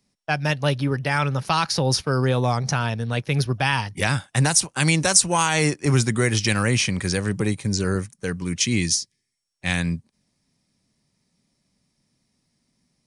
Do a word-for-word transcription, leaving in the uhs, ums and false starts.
that meant like you were down in the foxholes for a real long time and like things were bad. Yeah. And that's, I mean, that's why it was the greatest generation, because everybody conserved their blue cheese. And